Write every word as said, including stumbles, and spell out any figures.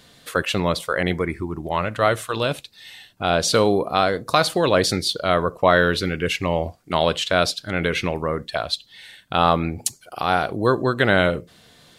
frictionless for anybody who would want to drive for Lyft. Uh, so uh, class four license uh, requires an additional knowledge test, an additional road test. Um, uh, we're we're going to